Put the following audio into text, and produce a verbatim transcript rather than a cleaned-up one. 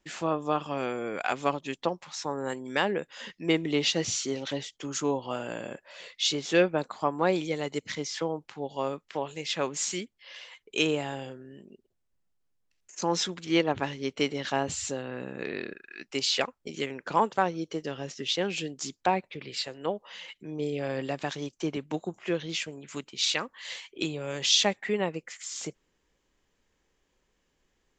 Il faut avoir, heu, avoir du temps pour son animal. Même les chats, si elles restent toujours, heu, chez eux, bah, crois-moi, il y a la dépression pour, heu, pour les chats aussi et hem, sans oublier la variété des races, heu, des chiens. Il y a une grande variété de races de chiens. Je ne dis pas que les chats non, mais heu, la variété elle est beaucoup plus riche au niveau des chiens et heu, chacune avec ses